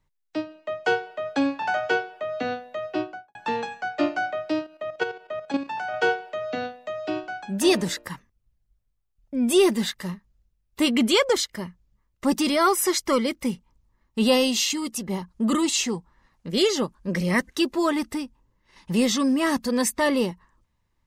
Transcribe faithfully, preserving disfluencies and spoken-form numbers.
Дедушка. Дедушка, ты где, дедушка? Потерялся, что ли, ты? Я ищу тебя, грущу. Вижу, грядки политы. Вижу мяту на столе.